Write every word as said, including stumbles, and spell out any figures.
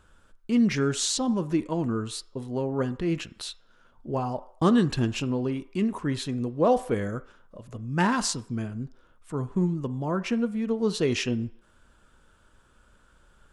injure some of the owners of low-rent agents, while unintentionally increasing the welfare of the mass of men for whom the margin of utilization